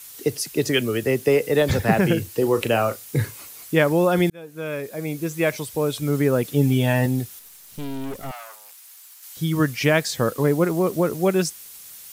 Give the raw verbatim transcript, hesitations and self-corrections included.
it's it's a good movie. They they it ends up happy. They work it out. Yeah, well, I mean, the, the I mean, this is the actual spoilers for the movie. Like in the end, he um, he rejects her. Wait, what what what what is?